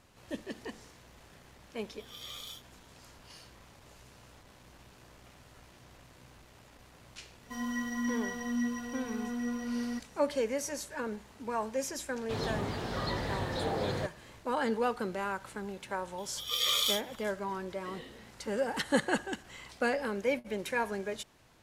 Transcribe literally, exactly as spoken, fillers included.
Thank you. Mm. Mm. Okay, this is, um, well, this is from Lisa. Uh, from Lisa. Well, and welcome back from your travels. They're, they're going down to the, but um, they've been traveling, but